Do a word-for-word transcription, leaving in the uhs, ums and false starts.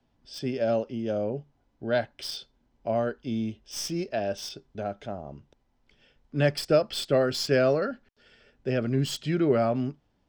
C L E O, Recs, R E C S dot com. Next up, Star Sailor. They have a new studio album